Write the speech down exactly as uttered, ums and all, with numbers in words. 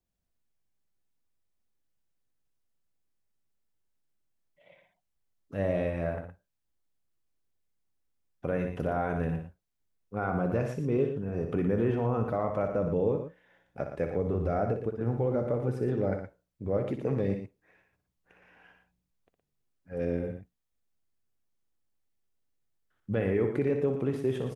É, para entrar, né? Ah, mas desce mesmo, né? Primeiro eles vão arrancar uma prata boa, até quando dá, depois eles vão colocar para vocês lá. Igual aqui também. É. Bem, eu queria ter um PlayStation